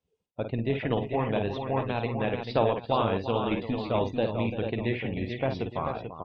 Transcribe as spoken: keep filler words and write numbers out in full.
A conditional format is formatting that if cell applies only to cells that meet the condition you specify.